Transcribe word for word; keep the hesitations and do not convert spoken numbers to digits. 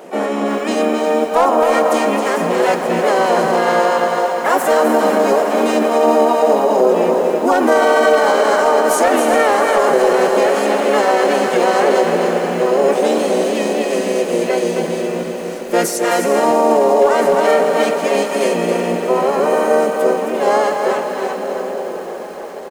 فاسألوا أهل الذكر إن كنتم لا تعلمون.